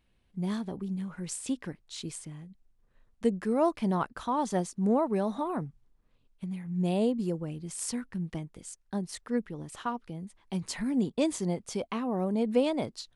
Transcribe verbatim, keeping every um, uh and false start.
"Now that we know her secret," she said, "the girl cannot cause us more real harm. And there may be a way to circumvent this unscrupulous Hopkins and turn the incident to our own advantage."